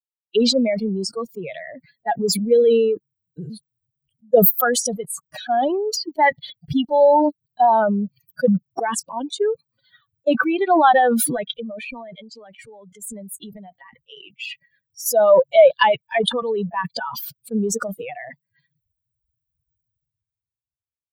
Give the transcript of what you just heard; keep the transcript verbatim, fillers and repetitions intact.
Asian American musical theater that was really the first of its kind that people um, could grasp onto. It created a lot of like emotional and intellectual dissonance even at that age. So it, I, I totally backed off from musical theater.